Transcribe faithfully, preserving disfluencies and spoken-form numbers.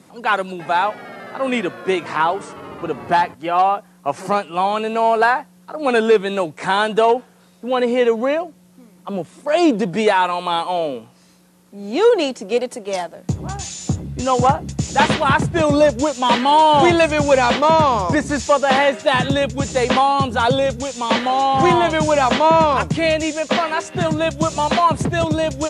I gotta move out. I don't need a big house with a backyard, a front lawn and all that. I don't want to live in no condo. You want to hear the real? I'm afraid to be out on my own. You need to get it together. What? You know what? That's why I still live with my mom. We living with our mom. This is for the heads that live with their moms. I live with my mom. We living with our mom. I can't even front. I still live with my mom. Still live with